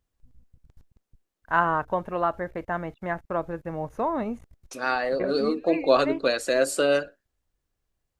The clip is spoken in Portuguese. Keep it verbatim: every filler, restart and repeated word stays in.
Ah, controlar perfeitamente minhas próprias emoções? Ah, eu, Eu eu diria isso, concordo hein? com essa. Essa